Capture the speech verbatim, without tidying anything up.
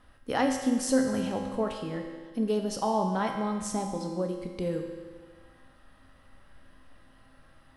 The Ice King certainly held court here, and gave us all night-long samples of what he could do.